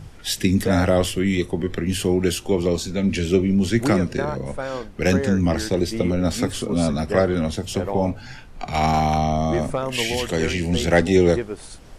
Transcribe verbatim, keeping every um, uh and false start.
Sting nahrál svoji jakoby první solovou desku a vzal si tam jazzový muzikanty. Jo. Brenton Marsalis tam měl na, saxo, na, na klávě, na saxofon a říkal, Ježíš, on zradil, jak